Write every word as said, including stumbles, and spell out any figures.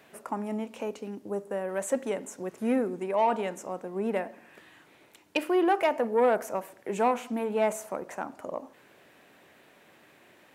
communicating with the recipients, with you, the audience or the reader. If we look at the works of Georges Méliès, for example,